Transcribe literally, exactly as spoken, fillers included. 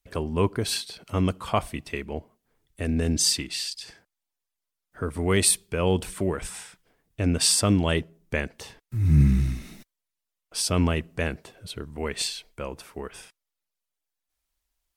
like a locust on the coffee table, and then ceased. Her voice bellowed forth, and the sunlight bent. Mm. The sunlight bent as her voice bellowed forth.